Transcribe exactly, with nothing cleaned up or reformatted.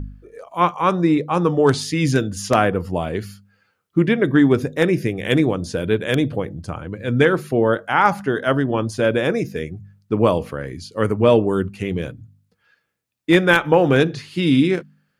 on the on the more seasoned side of life who didn't agree with anything anyone said at any point in time. And therefore, after everyone said anything, the well phrase or the well word came in. In that moment, he